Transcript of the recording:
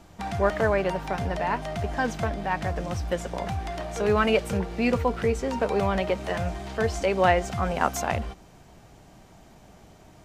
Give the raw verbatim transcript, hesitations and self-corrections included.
Work our way to the front and the back, because front and back are the most visible. So we want to get some beautiful creases, but we want to get them first stabilized on the outside.